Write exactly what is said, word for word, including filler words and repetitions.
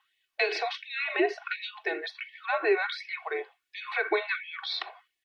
Els seus climes adopten l'estructura de vers lliure, fent freqüents llavors.